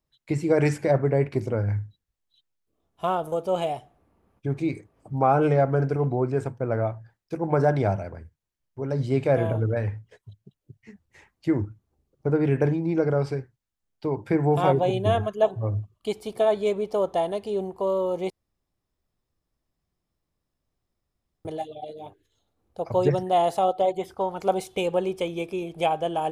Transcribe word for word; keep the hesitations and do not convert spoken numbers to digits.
किसी का risk appetite कितना है। हाँ वो तो है। क्योंकि मान लिया मैंने तेरे को बोल दिया सब पे लगा, तेरे को मजा नहीं आ रहा है भाई, बोला ये क्या रिटर्न है हाँ भाई। क्यों, मतलब ये रिटर्न ही नहीं लग रहा उसे, तो फिर वो हाँ फायदा वही नहीं ना है। मतलब हाँ। किसी का ये भी तो होता है ना कि उनको रिस्क में लगाएगा। तो अब कोई जैसे, बंदा ऐसा होता है जिसको मतलब स्टेबल ही चाहिए कि ज़्यादा लाल